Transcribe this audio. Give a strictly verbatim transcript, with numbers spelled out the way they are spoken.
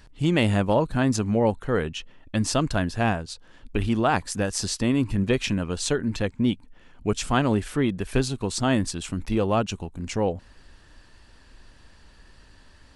He may have all kinds of moral courage, and sometimes has, but he lacks that sustaining conviction of a certain technique which finally freed the physical sciences from theological control.